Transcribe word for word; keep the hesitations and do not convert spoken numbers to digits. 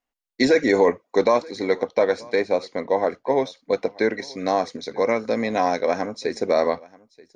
Isegi juhul, kui taotluse lükkab tagasi teise astme kohalik kohus, võtab Türgisse naasmise korraldamine aega vähemalt seitse päeva.